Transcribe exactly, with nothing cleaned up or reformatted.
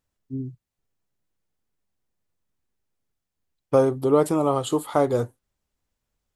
مم. طيب دلوقتي انا لو هشوف حاجة